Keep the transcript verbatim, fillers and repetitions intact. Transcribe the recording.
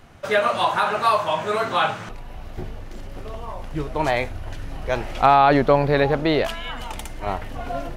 เคลียร์รถออกครับแล้วก็เอาของขึ้นรถก่อนอยู่ตรงไหนกันอ่าอยู่ตรงเทเลชับบี้อ่ะอ่า